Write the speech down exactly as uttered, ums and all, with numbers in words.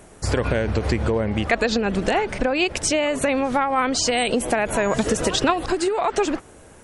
Trochę do tych gołębi. Katarzyna Dudek. W projekcie zajmowałam się instalacją artystyczną. Chodziło o to, żeby